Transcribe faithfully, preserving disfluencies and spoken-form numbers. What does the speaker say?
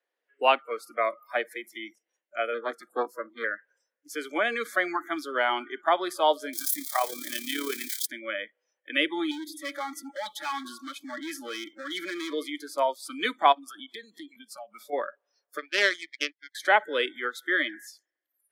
blog post about hype fatigue uh, that I'd like to quote from here. He says, when a new framework comes around, it probably solves an existing problem in a new and interesting way, enabling you to take on some old challenges much more easily, or even enables you to solve some new problems that you didn't think you could solve before. From there, you begin to extrapolate your experience.